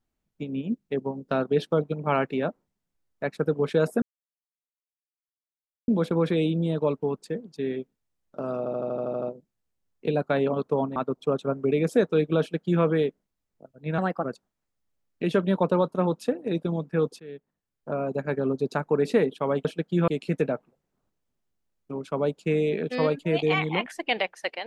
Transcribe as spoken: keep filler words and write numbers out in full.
তিনি এবং তার বেশ কয়েকজন ভাড়াটিয়া একসাথে বসে আছেন। বসে বসে এই নিয়ে গল্প হচ্ছে যে আহ এলাকায় হয়তো অনেক মাদক চোরাচালান বেড়ে গেছে, তো এগুলো আসলে কিভাবে আহ, নিরাময় করা যায় এইসব নিয়ে কথাবার্তা হচ্ছে। এই তো মধ্যে হচ্ছে আহ, দেখা গেল যে চাকর এসে সবাইকে আসলে কি হবে খেতে ডাকলো। তো সবাই খেয়ে উম, সবাই খেয়ে দিয়ে এ- নিল। এক সেকেন্ড এক সেকেন্ড